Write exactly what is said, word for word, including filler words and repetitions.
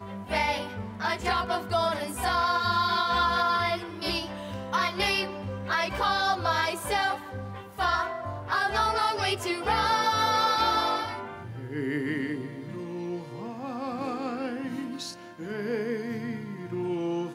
Ray, a drop of gold inside me. A name I call myself. Far, a long, long way to run. Edelweiss, Edelweiss.